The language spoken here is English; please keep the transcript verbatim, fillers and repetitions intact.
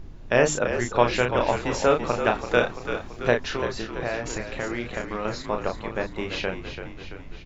As a precaution, the officer conducted patrols, repairs, and carry cameras for documentation.